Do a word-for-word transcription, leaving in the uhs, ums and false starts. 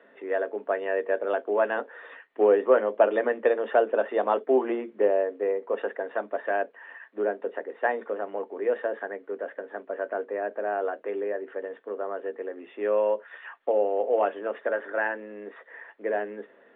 si de la companyia de teatre La Cubana, pues, bueno, parlem entre nosaltres i amb el públic de, de coses que ens han passat durant tots aquests anys, coses molt curioses, anècdotes que ens han passat al teatre, a la tele, a diferents programes de televisió, o, o els nostres grans, grans